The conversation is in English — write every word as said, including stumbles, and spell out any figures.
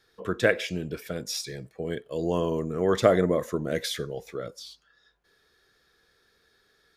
protection and defense standpoint alone. And we're talking about from external threats.